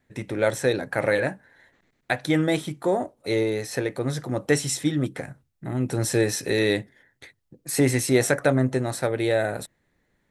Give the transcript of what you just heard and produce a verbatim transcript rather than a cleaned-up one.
titularse de la carrera. Aquí en México eh, se le conoce como tesis fílmica, ¿no? Entonces, eh, sí, sí, sí, exactamente no sabría.